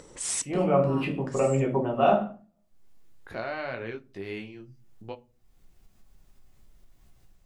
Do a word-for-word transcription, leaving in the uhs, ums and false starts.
Filme, algum tipo pra me Espionnx. recomendar? Cara, eu tenho. Bom,